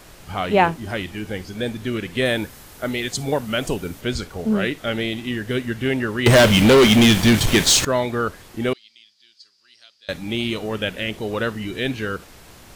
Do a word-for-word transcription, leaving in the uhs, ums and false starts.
how you yeah. how you do things, and then to do it again. I mean, it's more mental than physical, mm-hmm. right? I mean, you're go, you're doing your rehab. You know what you need to do to get stronger. You know what you need to do to rehab that knee or that ankle, whatever you injure.